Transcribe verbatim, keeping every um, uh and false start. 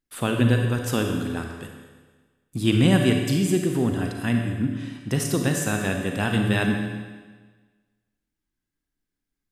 folgender Überzeugung gelangt bin. Je mehr wir diese Gewohnheit einüben, desto besser werden wir darin werden,